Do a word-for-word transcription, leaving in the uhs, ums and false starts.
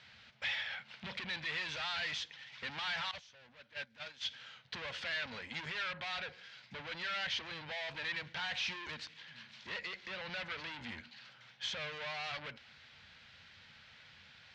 looking into his eyes in my household, what that does to a family. You hear about it, but when you're actually involved and it impacts you, it's, it, it, it'll never leave you. So uh, I would